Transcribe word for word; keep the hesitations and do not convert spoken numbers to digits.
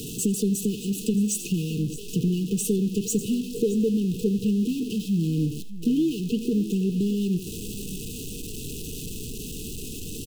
ซึ่งส่งเสียอัฟกานิสถานกำลังเผชิญกับสภาพความบ่มั่นคงทางด้านอาหารและแหล่งที่กลุ่มตาลิบัน